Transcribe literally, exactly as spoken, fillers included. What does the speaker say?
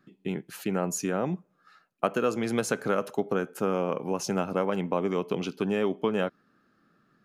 financiám. A teraz my sme sa krátko pred vlastne nahrávaním bavili o tom, že to nie je úplne